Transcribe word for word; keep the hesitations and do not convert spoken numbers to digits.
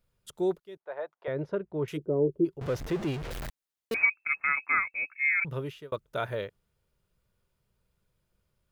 Scope के तहत cancer कोशिकाओं की उपस्थिति भविष्यवक्ता है।